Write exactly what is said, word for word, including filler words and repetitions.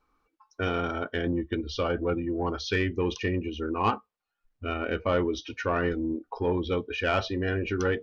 uh, and you can decide whether you want to save those changes or not. Uh, if I was to try and close out the chassis manager right